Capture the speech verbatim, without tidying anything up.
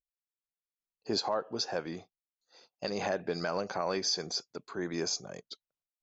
His heart was heavy, and he had been melancholy since the previous night.